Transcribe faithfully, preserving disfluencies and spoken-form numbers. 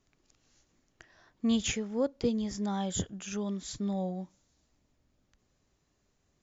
ничего ты не знаешь джон сноу